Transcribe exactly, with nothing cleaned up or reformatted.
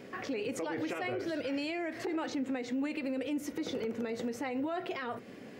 Exactly. It's like we're shadows. saying to them, in the era of too much information, we're giving them insufficient information. We're saying, work it out.